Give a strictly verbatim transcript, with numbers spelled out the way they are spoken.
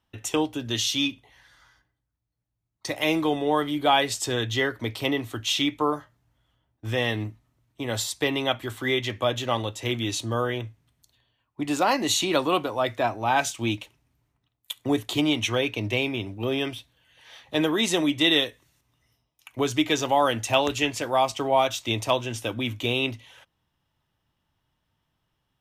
tilted the sheet to angle more of you guys to Jerick McKinnon for cheaper than, you know, spending up your free agent budget on Latavius Murray. We designed the sheet a little bit like that last week with Kenyon Drake and Damian Williams. And the reason we did it was because of our intelligence at Roster Watch, the intelligence that we've gained